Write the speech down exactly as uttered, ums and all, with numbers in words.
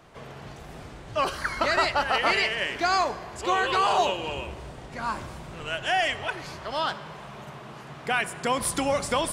Get it! Hey, Hit hey, it! Hey. Go! Score whoa, whoa, a goal! Whoa, whoa, whoa. God. Hey, what? Come on. Guys, don't store. Don't